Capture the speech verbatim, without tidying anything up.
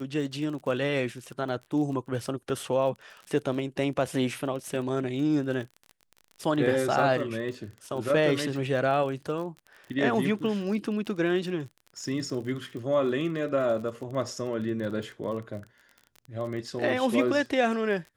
no dia a dia no colégio, você tá na turma, conversando com o pessoal, você também tem passeios de final de semana ainda, né? São É, aniversários, exatamente. são festas no Exatamente. geral, então Cria é um vínculo vínculos. muito, muito grande, né? Sim, são vínculos que vão além, né, da, da formação ali, né, da escola, cara. Realmente são É, é um vínculo histórias. eterno, né?